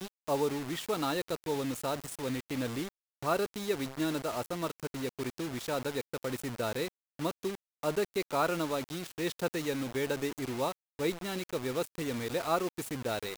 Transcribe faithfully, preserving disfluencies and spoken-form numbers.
ಅವರು ವಿಶ್ವ ನಾಯಕತ್ವವನ್ನು ಸಾಧಿಸುವ ನಿಟ್ಟಿನಲ್ಲಿ ಭಾರತೀಯ ವಿಜ್ಞಾನದ ಅಸಮರ್ಥತೆಯ ಕುರಿತು ವಿಷಾದ ವ್ಯಕ್ತಪಡಿಸಿದ್ದಾರೆ ಮತ್ತು ಅದಕ್ಕೆ ಕಾರಣವಾಗಿ ಶ್ರೇಷ್ಠತೆಯನ್ನು ಬೇಡದೇ ಇರುವ ವೈಜ್ಞಾನಿಕ ವ್ಯವಸ್ಥೆಯ ಮೇಲೆ ಆರೋಪಿಸಿದ್ದಾರೆ.